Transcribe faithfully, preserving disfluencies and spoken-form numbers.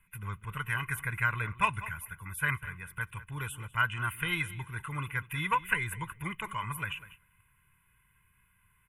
dove potrete anche scaricarle in podcast. Come sempre vi aspetto pure sulla pagina Facebook del Comunicativo, facebook punto com slash